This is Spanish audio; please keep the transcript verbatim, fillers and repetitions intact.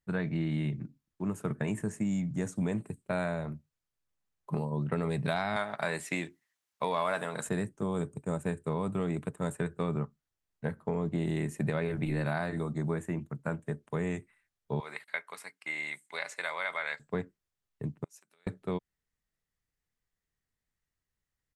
Otra que uno se organiza así, ya su mente está como cronometrada a decir, oh, ahora tengo que hacer esto, después tengo que hacer esto otro y después tengo que hacer esto otro. No es como que se te vaya a olvidar algo que puede ser importante después o dejar cosas que puedes hacer ahora para después. Entonces todo esto